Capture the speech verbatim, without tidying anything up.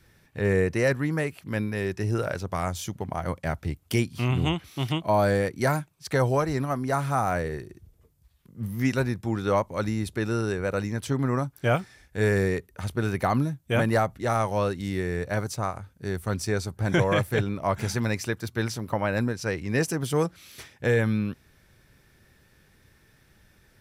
Øh, det er et remake, men øh, det hedder altså bare Super Mario R P G nu. Mm-hmm, mm-hmm. Og øh, jeg skal jo hurtigt indrømme, jeg har øh, vildt bootet det op og lige spillet, hvad der ligner tyve minutter. Ja. Øh, har spillet det gamle, ja. men jeg, jeg har røget i øh, Avatar, øh, Frontiers of Pandora-fælden, og kan simpelthen ikke slippe det spil, som kommer en anmeldelse af i næste episode. Øhm,